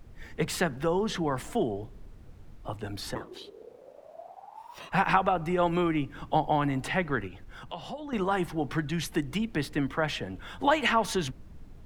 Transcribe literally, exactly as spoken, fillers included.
except those who are full of themselves. How about D L Moody on integrity? A holy life will produce the deepest impression. Lighthouses